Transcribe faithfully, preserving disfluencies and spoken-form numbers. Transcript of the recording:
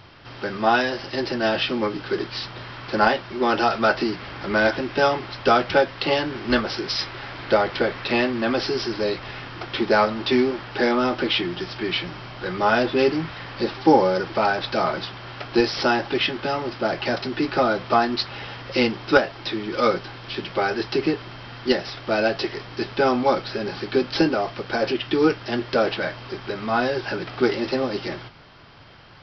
by Maya International Movie Critics. Tonight we're going to talk about the American film Star Trek ten Nemesis. Star Trek ten Nemesis is a two thousand two Paramount Pictures distribution. The Maya's rating is four out of five stars. This science fiction film is about Captain Picard finds a threat to Earth. Should you buy this ticket? Yes, buy that ticket. This film works, and it's a good send-off for Patrick Stewart and Star Trek. It's been Maya's. Have a great entertainment weekend.